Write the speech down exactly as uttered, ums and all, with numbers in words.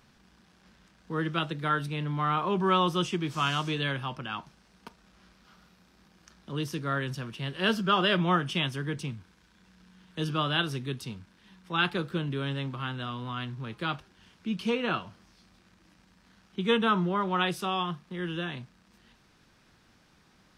Worried about the Guards game tomorrow. Oh, Barillas, those should be fine. I'll be there to help it out. At least the Guardians have a chance. Isabel, they have more of a chance. They're a good team. Isabel, that is a good team. Flacco couldn't do anything behind the line. Wake up. B. Cato. He could have done more than what I saw here today.